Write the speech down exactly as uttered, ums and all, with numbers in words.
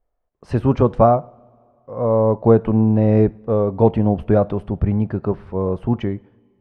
се случва това, което не е готино обстоятелство при никакъв случай,